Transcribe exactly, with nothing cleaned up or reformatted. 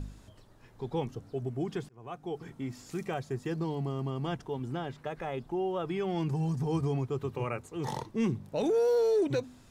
Kokomso, obučeš se ovako i slikaš se s jednom ma, mačkom, znaš kakav je ko avion, dvo, dvo, dvo, mototorac. Mm. Au, da